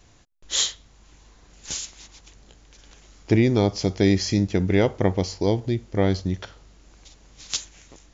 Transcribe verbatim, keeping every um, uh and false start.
тринадцатое сентября православный праздник